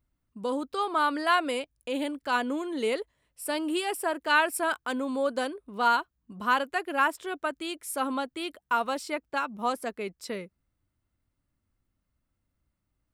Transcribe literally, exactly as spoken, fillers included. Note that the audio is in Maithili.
बहुतो मामलामे एहन कानून लेल सङ्घीय सरकारसँ अनुमोदन वा भारतक राष्ट्रपतिक सहमतिक आवश्यकता भऽ सकैत छै।